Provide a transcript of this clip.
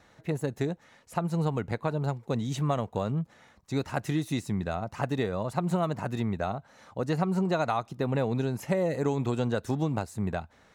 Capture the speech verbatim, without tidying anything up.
펜 세트, 삼성 선물 백화점 상품권 이십만 원권 지금 다 드릴 수 있습니다. 다 드려요. 삼승하면 다 드립니다. 어제 삼승자가 나왔기 때문에 오늘은 새로운 도전자 두 분 받습니다.